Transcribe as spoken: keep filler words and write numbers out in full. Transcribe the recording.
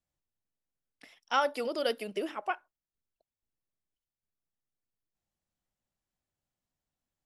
Ờ, trường của tôi là trường tiểu học á.